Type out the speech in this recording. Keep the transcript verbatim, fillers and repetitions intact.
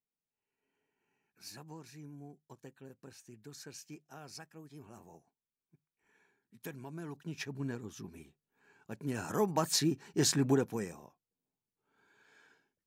Zabořím mu oteklé prsty do srsti a zakroutím hlavou. Ten mameluk ničemu nerozumí. Ať mě hrobací, jestli bude po jeho.